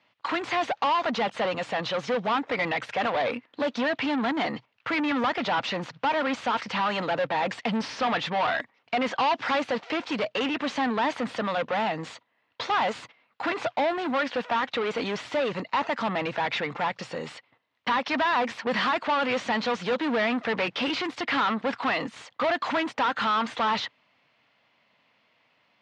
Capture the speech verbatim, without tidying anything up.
Quince has all the jet-setting essentials you'll want for your next getaway, like European linen, premium luggage options, buttery soft Italian leather bags, and so much more. And is all priced at fifty to eighty percent less than similar brands. Plus, Quince only works with factories that use safe and ethical manufacturing practices. Pack your bags with high-quality essentials you'll be wearing for vacations to come with Quince. Go to quince dot com slash